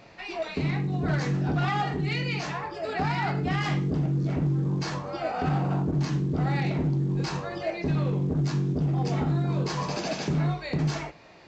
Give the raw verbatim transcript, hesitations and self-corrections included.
Your ankle hurts. But I just did it. I have to do it again. Yes. Uh, all right. This is the first thing you do. Oh, wow. Groove. Groove it.